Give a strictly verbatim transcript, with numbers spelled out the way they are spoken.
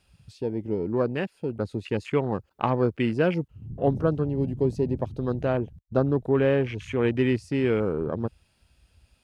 Aussi avec l'O N F, l'association Arbres et Paysages, on plante au niveau du conseil départemental, dans nos collèges, sur les délaissés. Euh,